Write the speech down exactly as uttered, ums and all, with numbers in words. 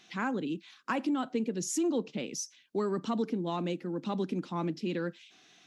I cannot think of a single case where a Republican lawmaker, Republican commentator